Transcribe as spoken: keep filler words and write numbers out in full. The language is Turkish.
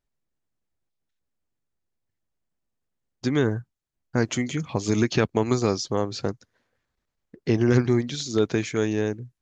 Değil mi? Ha, çünkü hazırlık yapmamız lazım abi sen. En önemli oyuncusun zaten şu an yani.